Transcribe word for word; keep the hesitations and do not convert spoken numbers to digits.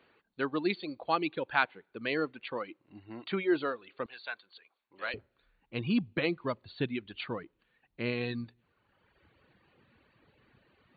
They're releasing Kwame Kilpatrick, the mayor of Detroit, mm-hmm. two years early from his sentencing, yeah. right? And he bankrupted the city of Detroit. And